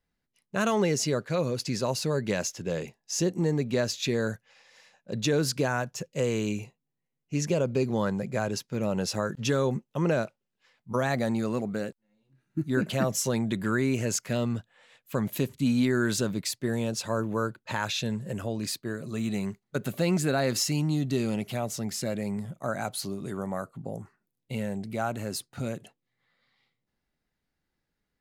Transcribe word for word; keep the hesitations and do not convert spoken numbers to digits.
Not only is he our co-host, he's also our guest today. Sitting in the guest chair, uh, Joe's got a, he's got a big one that God has put on his heart. Joe, I'm going to brag on you a little bit. Your counseling degree has come from fifty years of experience, hard work, passion, and Holy Spirit leading. But the things that I have seen you do in a counseling setting are absolutely remarkable. And God has put